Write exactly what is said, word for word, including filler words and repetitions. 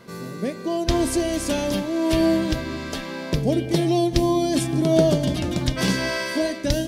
No me conoces aún, porque lo nuestro fue tan